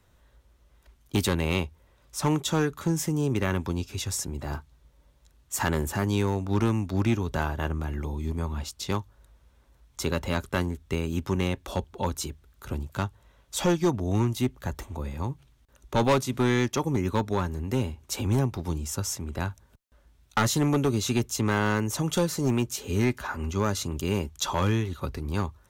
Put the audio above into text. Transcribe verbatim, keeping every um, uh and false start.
예전에 성철 큰스님이라는 분이 계셨습니다. 산은 산이요 물은 물이로다 라는 말로 유명하시죠. 제가 대학 다닐 때 이분의 법어집, 그러니까 설교 모음집 같은 거예요. 법어집을 조금 읽어보았는데 재미난 부분이 있었습니다. 아시는 분도 계시겠지만 성철 스님이 제일 강조하신 게 절이거든요.